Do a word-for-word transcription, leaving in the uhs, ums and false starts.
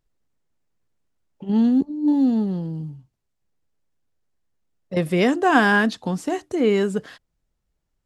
Hum, é verdade, com certeza.